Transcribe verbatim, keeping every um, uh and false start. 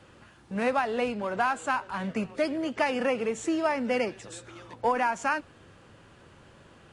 Nueva ley mordaza, antitécnica y regresiva en derechos. Horas antes